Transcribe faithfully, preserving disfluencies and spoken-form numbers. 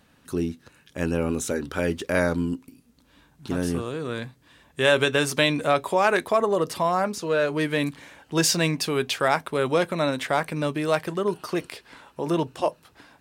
and they're on the same page. Um, you Absolutely. Know, yeah, but there's been uh, quite a, quite a lot of times where we've been listening to a track, we're working on a track, and there'll be like a little click or little pop